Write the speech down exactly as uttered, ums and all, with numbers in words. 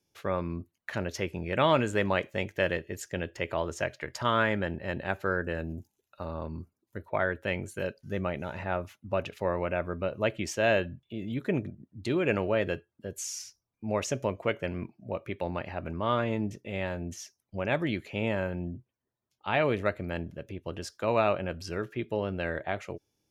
from kind of taking it on is they might think that it, it's going to take all this extra time and, and effort and um, require things that they might not have budget for or whatever. But like you said, you can do it in a way that that's more simple and quick than what people might have in mind. And whenever you can, I always recommend that people just go out and observe people in their actual